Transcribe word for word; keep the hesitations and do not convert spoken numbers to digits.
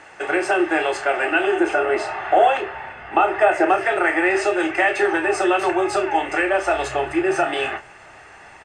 Tres ante los Cardenales de San Luis. Hoy marca, se marca el regreso del catcher venezolano Wilson Contreras a los confines amigos.